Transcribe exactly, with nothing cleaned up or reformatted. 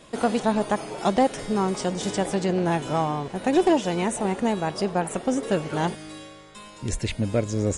COVID trochę tak odetchnąć od życia codziennego. Także wrażenia są jak najbardziej bardzo pozytywne. Jesteśmy bardzo zaskoczeni.